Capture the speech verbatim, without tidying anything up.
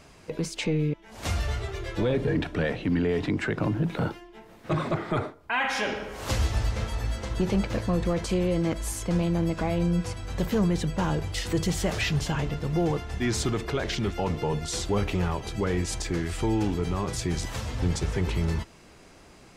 It was true. We're going to play a humiliating trick on Hitler. Action! You think about World War Two and it's the men on the ground. The film is about the deception side of the war. These sort of collection of odd bods working out ways to fool the Nazis into thinking